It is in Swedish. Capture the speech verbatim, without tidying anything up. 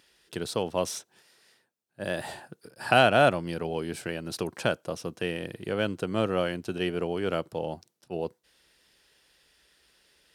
så fast eh, här är de ju rådjursren i stort sett. Alltså det, jag vet inte, Mörra har ju inte drivit rådjur här på två